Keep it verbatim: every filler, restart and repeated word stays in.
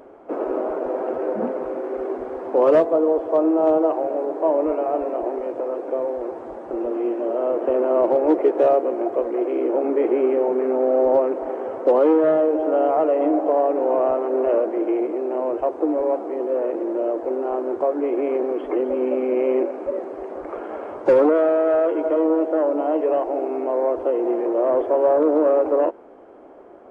ولقد وصلنا لهم القول لعلهم يتذكرون الذين آتيناهم الكتاب من قبله هم به يؤمنون وإذا يتلى عليهم قالوا آمنا به إنه الحق من ربنا إنا كنا من قبله مسلمين أولئك يؤتون أجرهم مرتين بما صبروا وأدركوا